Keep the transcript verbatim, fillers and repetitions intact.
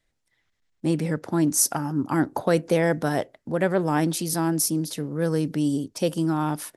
maybe her points um, aren't quite there, but whatever line she's on seems to really be taking off.